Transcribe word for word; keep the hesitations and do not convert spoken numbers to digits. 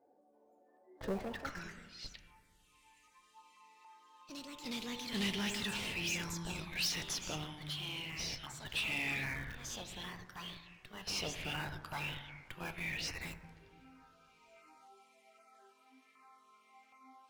Children Christ. And I'd like you, and I'd like you, and I'd like you to feel your sits bones on the chair, sofa, the ground, sofa, the ground, wherever you're sitting.